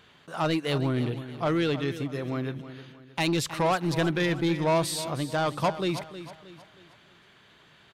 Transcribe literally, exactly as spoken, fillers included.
I think they're wounded. I really do think they're wounded. Angus Crichton's going to be a big loss. I think Dale Copley's